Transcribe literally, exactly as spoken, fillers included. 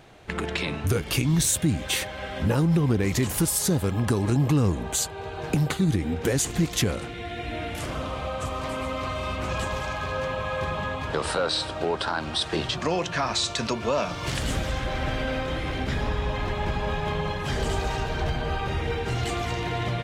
Good King. The King's Speech, now nominated for seven Golden Globes, including Best Picture. Your first wartime speech. Broadcast to the world.